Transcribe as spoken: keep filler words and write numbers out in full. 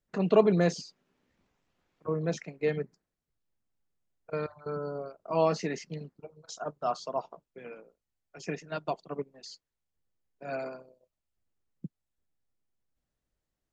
كان تراب الماس. تراب الماس كان جامد. اه آه، اسر ياسين تراب الماس ابدع الصراحه في. اسر ياسين ابدع في تراب الماس. آه